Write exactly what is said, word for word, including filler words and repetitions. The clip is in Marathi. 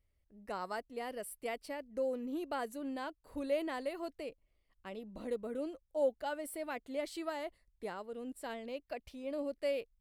गावातल्या रस्त्याच्या दोन्ही बाजूंना खुले नाले होते आणि भडभडून ओकावेसे वाटल्याशिवाय त्यावरून चालणे कठीण होते.